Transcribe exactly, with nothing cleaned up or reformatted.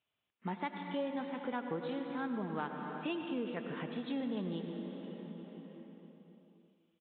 正木系の桜ごじゅうさんぼんはせんきゅうひゃくはちじゅうねんに